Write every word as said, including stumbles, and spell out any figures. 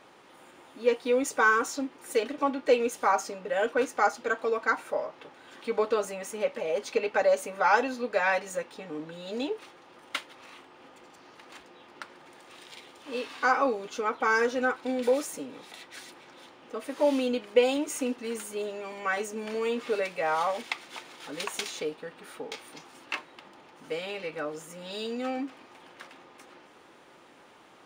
E aqui um espaço, sempre quando tem um espaço em branco, é espaço para colocar foto. Aqui o botãozinho se repete, que ele aparece em vários lugares aqui no mini. E a última página, um bolsinho. Então, ficou um mini bem simplesinho, mas muito legal. Olha esse shaker que fofo. Bem legalzinho.